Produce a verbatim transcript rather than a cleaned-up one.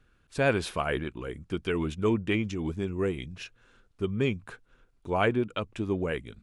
Satisfied at length that there was no danger within range, the mink glided up to the wagon.